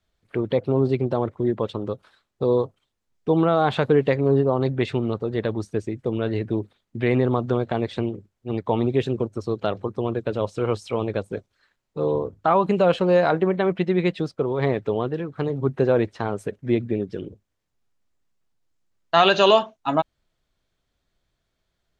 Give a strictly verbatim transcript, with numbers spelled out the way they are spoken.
একটু টেকনোলজি কিন্তু আমার খুবই পছন্দ। তো তোমরা আশা করি টেকনোলজিতে অনেক বেশি উন্নত, যেটা বুঝতেছি তোমরা যেহেতু ব্রেইনের মাধ্যমে কানেকশন মানে কমিউনিকেশন করতেছো, তারপর তোমাদের কাছে অস্ত্র শস্ত্র অনেক আছে। তো তাও কিন্তু আসলে আলটিমেটলি আমি পৃথিবীকে চুজ করবো। হ্যাঁ, তোমাদের ওখানে ঘুরতে যাওয়ার ইচ্ছা আছে দুই একদিনের জন্য। তাহলে চলো আমরা